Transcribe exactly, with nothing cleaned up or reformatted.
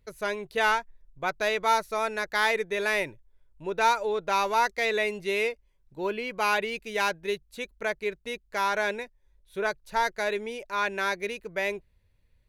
सङ्ख्या बतयबासँ नकारि देलनि, मुदा ओ दावा कयलनि जे गोलीबारीक यादृच्छिक प्रकृतिक कारण सुरक्षाकर्मी आ नागरिक बैङ्क।